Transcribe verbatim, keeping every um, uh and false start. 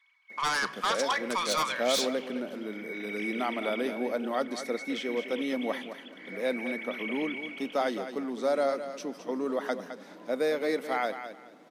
هناك أفكار، ولكن الذي نعمل عليه هو أن نعد استراتيجية وطنية موحدة. الآن هناك حلول قطاعية، كل وزارة تشوف حلول وحدها، هذا غير فعال.